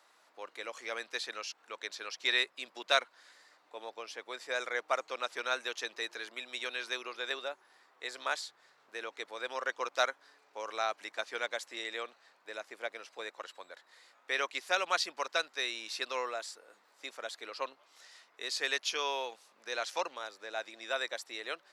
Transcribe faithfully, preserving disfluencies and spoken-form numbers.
porque lógicamente se nos, lo que se nos quiere imputar como consecuencia del reparto nacional de ochenta y tres mil millones de euros de deuda es más de lo que podemos recortar por la aplicación a Castilla y León de la cifra que nos puede corresponder. Pero quizá lo más importante, y siendo las cifras que lo son, es el hecho de las formas, de la dignidad de Castilla y León.